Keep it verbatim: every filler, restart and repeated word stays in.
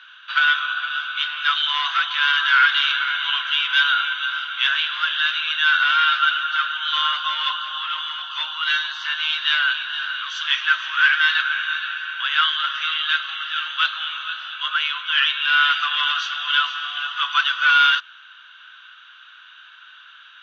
إن الله كان عليكم رقيبا يا أيها الذين آمنوا اتقوا الله وقولوا قولا سديدا يصلح لكم أعمالكم ويغفر لكم ذنوبكم ومن يطع الله ورسوله فقد فاز